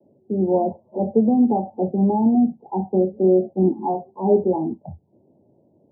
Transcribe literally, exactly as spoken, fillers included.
He was president of the Humanist Association of Ireland.